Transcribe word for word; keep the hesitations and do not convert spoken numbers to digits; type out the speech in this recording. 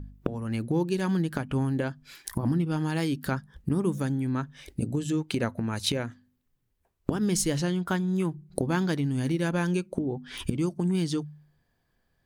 olwo ne gwogeramu ne Katonda wamu ne bamalayika n'oluvannyuma ne guzuukira ku makya. Wammese yasanyuka nnyo kubanga lino yalirabanga ekkubo ery'okunyweza